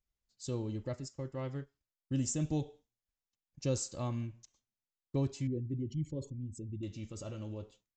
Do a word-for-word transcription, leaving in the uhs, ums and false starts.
So your graphics card driver, really simple. Just um, go to NVIDIA GeForce. For me, it's NVIDIA GeForce. I don't know what